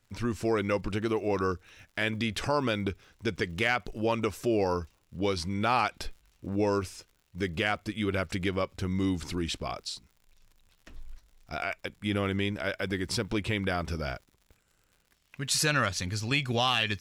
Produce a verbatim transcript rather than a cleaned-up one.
through four in no particular order, and determined that the gap one to four was not worth the gap that you would have to give up to move three spots. I, you know what I mean? I, I think it simply came down to that. Which is interesting, because league-wide,